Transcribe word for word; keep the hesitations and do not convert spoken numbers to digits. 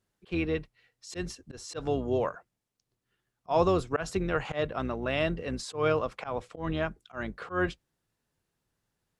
since the Civil War. All those resting their head on the land and soil of California are encouraged